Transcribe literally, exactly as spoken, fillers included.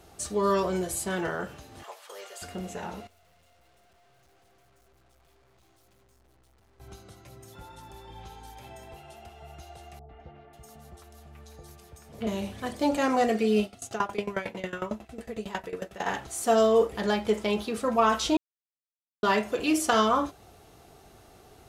swirl in the center. Hopefully this comes out. Okay, I think I'm going to be stopping right now. I'm pretty happy with that. So I'd like to thank you for watching. Like what you saw.